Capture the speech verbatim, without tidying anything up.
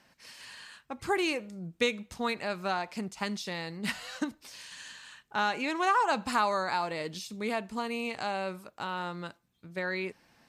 a pretty big point of uh, contention. uh, even without a power outage, we had plenty of um, very